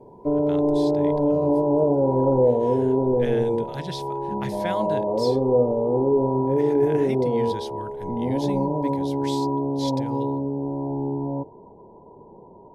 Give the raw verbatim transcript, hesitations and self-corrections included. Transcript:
about the state of the war. And I just, I found it, I hate to use this word, amusing, because we're still